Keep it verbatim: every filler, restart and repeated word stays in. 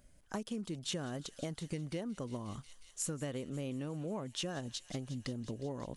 I came to judge and to condemn the law, so that it may no more judge and condemn the world.